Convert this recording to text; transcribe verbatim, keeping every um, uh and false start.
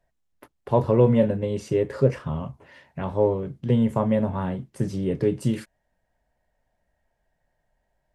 抛头露面的那一些特长，然后另一方面的话，自己也对技术。